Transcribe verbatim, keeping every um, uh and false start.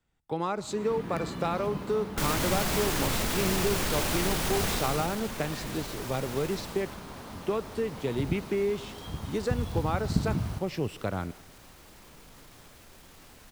کُمار سٕنٛدٮ۪و پرستارو تہٕ کھانڈوا کٮ۪و موسیقی ہٕنٛدٮ۪و شوقیٖنو کوٚر سالانہٕ تٔمۍ سٕنٛدِس وۄرثَس پٮ۪ٹھ دۄد تہٕ جلیبی پیش، یہِ زن کُمارس سخ خۄش اوس کران۔